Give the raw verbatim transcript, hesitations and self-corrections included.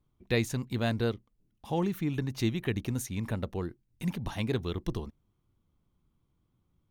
Tyson Evander ഹോളിഫീൽഡിന്റെ ചെവി കടിക്കുന്ന scene കണ്ടപ്പോൾ എനിക്ക് ഭയങ്കര വെറുപ്പ് തോന്നി.